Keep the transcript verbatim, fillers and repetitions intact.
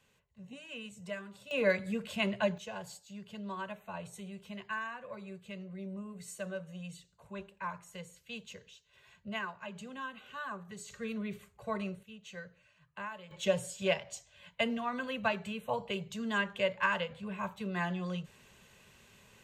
These down here, you can adjust, you can modify, so you can add or you can remove some of these quick access features. Now, I do not have the screen recording feature added just yet. And normally by default, they do not get added. You have to manually